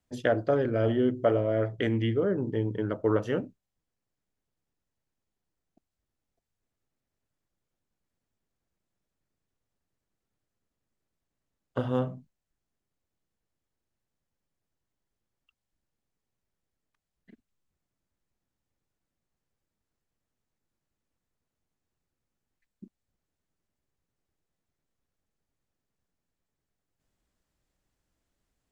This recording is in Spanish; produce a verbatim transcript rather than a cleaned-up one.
alta del labio y paladar hendido en, en, en la población. Ajá.